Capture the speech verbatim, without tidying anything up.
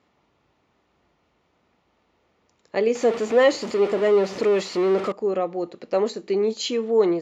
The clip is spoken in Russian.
Алиса, ты знаешь, что ты никогда не устроишься ни на какую работу, потому что ты ничего не